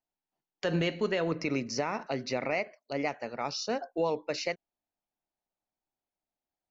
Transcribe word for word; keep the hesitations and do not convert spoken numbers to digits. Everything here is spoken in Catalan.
També podeu utilitzar el jarret, la llata grossa o el peixet.